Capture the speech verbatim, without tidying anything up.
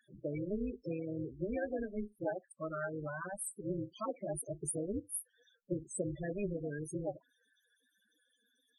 Bailey, and we are going to reflect on our last podcast episodes with some heavy hitters. We have